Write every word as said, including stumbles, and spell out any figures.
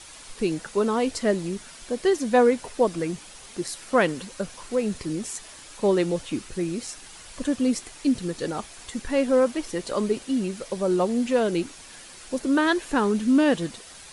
Think when I tell you that this very Quadling, this friend, acquaintance, call him what you please, but at least intimate enough to pay her a visit on the eve of a long journey, was the man found murdered